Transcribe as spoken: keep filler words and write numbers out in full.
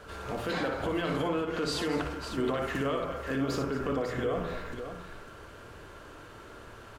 En fait, la première grande adaptation de Dracula, elle ne s'appelle pas Dracula.